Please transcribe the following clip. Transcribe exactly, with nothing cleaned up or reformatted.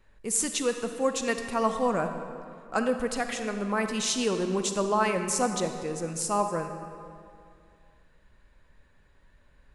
is situate the fortunate Kalahora, under protection of the mighty shield in which the lion subject is and sovereign.